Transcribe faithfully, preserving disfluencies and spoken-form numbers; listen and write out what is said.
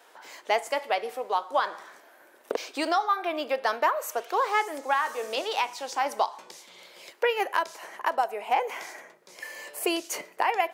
Let's get ready for block one. You no longer need your dumbbells, but go ahead and grab your mini exercise ball. Bring it up above your head, feet direct